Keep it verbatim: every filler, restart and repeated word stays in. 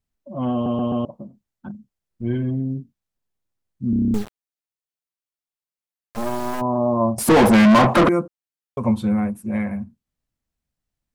ああ、えー、うん。ああ、そうですね。全くやったかもしれないですね。